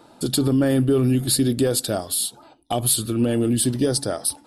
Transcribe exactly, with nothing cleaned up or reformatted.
To the main building, you can see the guest house. Opposite to the main building, you see the guest house.